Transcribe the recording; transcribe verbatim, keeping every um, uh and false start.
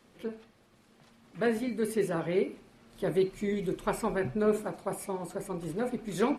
Basile de Césarée, qui a vécu de trois cent vingt-neuf à trois cent soixante-dix-neuf, et puis Jean